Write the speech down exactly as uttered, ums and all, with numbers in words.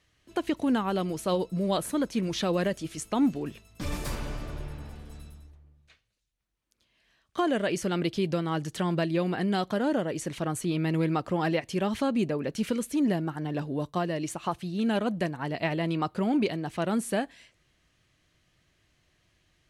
يتفقون على مواصلة المشاورات في اسطنبول. قال الرئيس الأمريكي دونالد ترامب اليوم أن قرار الرئيس الفرنسي إيمانويل ماكرون الاعتراف بدولة فلسطين لا معنى له، وقال لصحفيين ردا على إعلان ماكرون بأن فرنسا